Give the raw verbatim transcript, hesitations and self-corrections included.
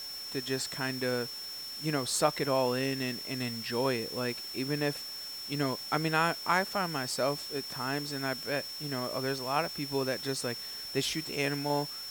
to just kind of, you know, suck it all in and, and enjoy it. Like, even if, you know, I mean, I, I find myself at times, and I bet, you know, oh, there's a lot of people that just, like, they shoot the animal,